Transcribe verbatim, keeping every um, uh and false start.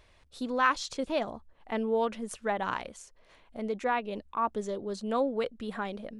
He lashed his tail and rolled his red eyes, and the dragon opposite was no whit behind him.